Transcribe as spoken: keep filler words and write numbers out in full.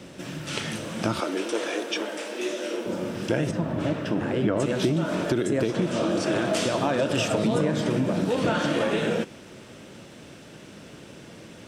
Den kann ich nicht, der hat schon. Nein, der hat schon. Nein, ja, das Ding, der Deckel. Ja, ah, ja, das ist vorbei. Die erste Stunde.